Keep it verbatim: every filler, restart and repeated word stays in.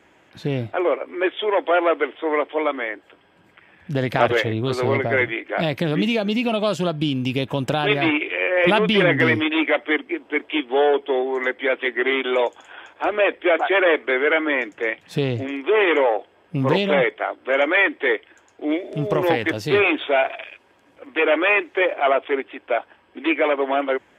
Sì. Allora, nessuno parla del sovraffollamento delle carceri. Vabbè, cosa vuole che le dica? Eh, che, mi, dica, mi dicono cosa sulla Bindi che è contraria. Quindi è la inutile Bindi. Che mi dica per, per chi voto, le piace Grillo. A me piacerebbe veramente sì. un vero un profeta, vero? veramente un, un uno profeta, che sì. pensa veramente alla felicità. Mi dica la domanda.